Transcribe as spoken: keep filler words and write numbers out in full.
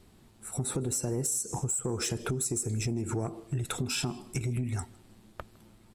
François de Sales reçoit au château ses amis genevois, les Tronchin et les Lullin.